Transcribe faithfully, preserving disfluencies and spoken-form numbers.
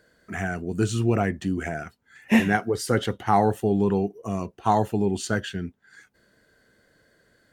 have. Well, this is what I do have. And that was such a powerful little, uh, powerful little section.